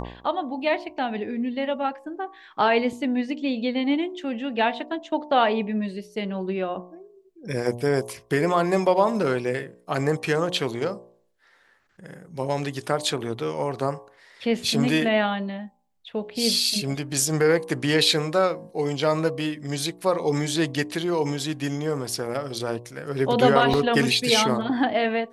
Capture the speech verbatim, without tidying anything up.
Ama bu gerçekten böyle ünlülere baktığında ailesi müzikle ilgilenenin çocuğu gerçekten çok daha iyi bir müzisyen oluyor. Evet, evet. Benim annem babam da öyle. Annem piyano çalıyor. Ee, babam da gitar çalıyordu. Oradan Kesinlikle şimdi yani. Çok iyi düşünüyor. şimdi bizim bebek de bir yaşında, oyuncağında bir müzik var. O müziği getiriyor, o müziği dinliyor mesela özellikle. Öyle bir O da duyarlılık başlamış gelişti bir şu an. yana. Evet.